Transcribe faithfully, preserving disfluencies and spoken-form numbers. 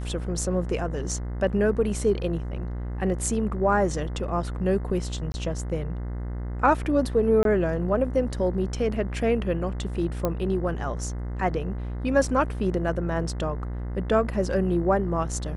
laughter from some of the others, but nobody said anything, and it seemed wiser to ask no questions just then. Afterwards, when we were alone, one of them told me Ted had trained her not to feed from anyone else, adding, "You must not feed another man's dog. A dog has only one master,